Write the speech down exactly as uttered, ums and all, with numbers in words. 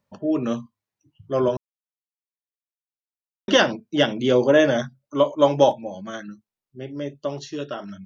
พูดเนาะเราลองอย่างอย่างเดียวก็ได้นะลองลองบอกหมอมาเนาะไม่ไม่ต้องเชื่อตามนั้น